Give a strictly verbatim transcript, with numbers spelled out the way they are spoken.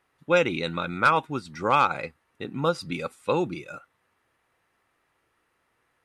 Sweaty and my mouth was dry. It must be a phobia.